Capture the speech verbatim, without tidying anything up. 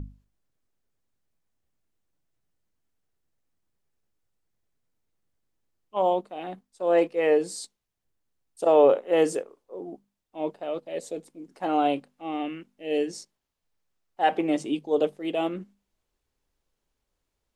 Oh, okay. So like is so is okay, okay. So it's kind of like um is happiness equal to freedom?